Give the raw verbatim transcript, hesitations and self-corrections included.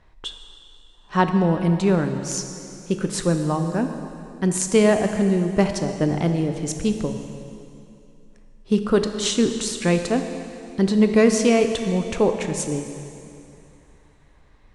had more endurance. He could swim longer and steer a canoe better than any of his people. He could shoot straighter and negotiate more tortuously.